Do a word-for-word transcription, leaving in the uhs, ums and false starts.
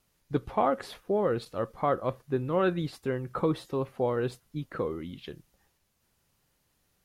The park's forests are part of the Northeastern Coastal Forest ecoregion.